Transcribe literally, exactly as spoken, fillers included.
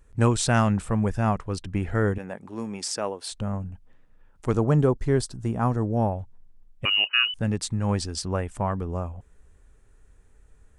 No sound from without was to be heard in that gloomy cell of stone, for the window pierced the outer wall, and its noises lay far below.